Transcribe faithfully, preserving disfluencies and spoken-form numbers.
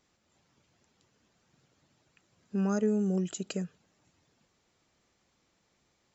марио мультики